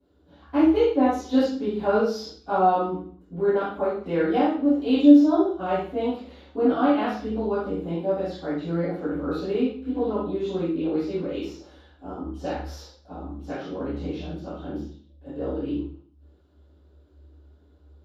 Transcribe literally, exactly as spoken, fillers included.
I think that's just because um, we're not quite there yet with ageism. I think when I ask people what they think of as criteria for diversity, people don't usually, you know, we say race, um, sex, um, sexual orientation, sometimes ability.